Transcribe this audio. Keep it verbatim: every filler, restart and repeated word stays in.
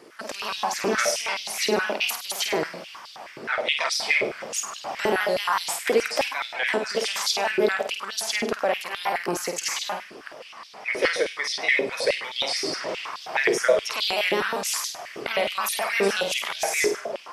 Aplicación especial. Aplicación. Penalidad estricta. Aplicación del artículo ciento cuarenta de la Constitución. Tenemos el Consejo de Ministros.